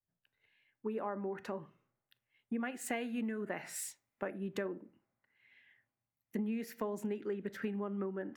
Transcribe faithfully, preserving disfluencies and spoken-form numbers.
We are mortal. You might say you know this, but you don't. The news falls neatly between one moment